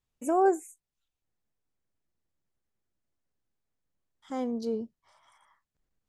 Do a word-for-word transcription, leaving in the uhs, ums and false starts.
Bezos. हाँ जी।